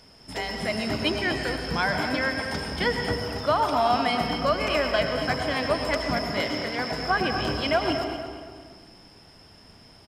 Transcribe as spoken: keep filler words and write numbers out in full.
And you think you're so smart, and you're just go home and go get your liposuction and go catch more fish because you're a bugaboo, you know?